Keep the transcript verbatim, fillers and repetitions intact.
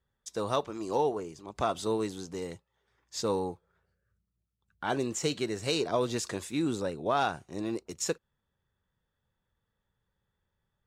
still helping me always. My pops always was there. So I didn't take it as hate. I was just confused, like, why? And then it took